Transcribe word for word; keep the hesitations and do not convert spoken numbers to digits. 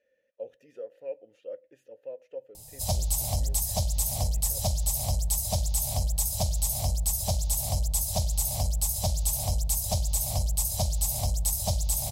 Auch dieser Farbumschlag ist auf Farbstoffe im Tee zurückzuführen, die die Musik haben.